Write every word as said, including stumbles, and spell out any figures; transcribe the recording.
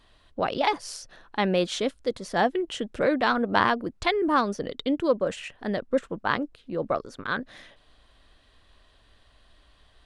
Why, yes, I made shift that a servant should throw down a bag with ten pounds in it into a bush, and that Brittle Bank, your brother's man,